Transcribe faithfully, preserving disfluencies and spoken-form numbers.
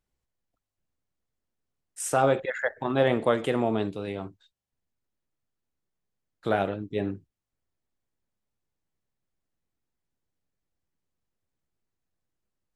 Sabe qué responder en cualquier momento, digamos. Claro, entiendo.